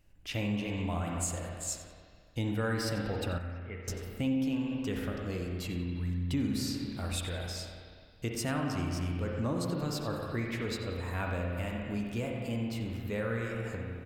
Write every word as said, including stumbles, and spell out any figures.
Changing mindsets. In very simple terms, it's thinking differently to reduce our stress. It sounds easy, but most of us are creatures of habit, and we get into very